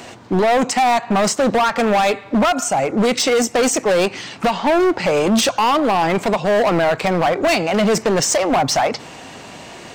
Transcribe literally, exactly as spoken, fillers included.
low-tech, mostly black and white website, which is basically the home page online for the whole American right wing. And it has been the same website